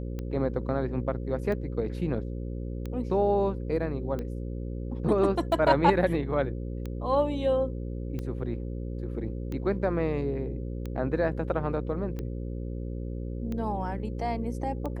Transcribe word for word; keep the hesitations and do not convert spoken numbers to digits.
que me tocó analizar un partido asiático de chinos. Uy. Todos eran iguales. Todos para mí eran iguales. Obvio. Y sufrí, sufrí. Y cuéntame, Andrea, ¿estás trabajando actualmente? No, ahorita en esta época